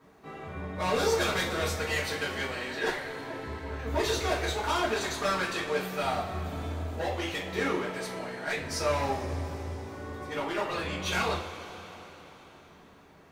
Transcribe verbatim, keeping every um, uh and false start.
Well, this is going to make the rest of the game significantly easier. Which is good, because we're kind of just experimenting with uh, what we can do at this point, right? So, you know, we don't really need challenge.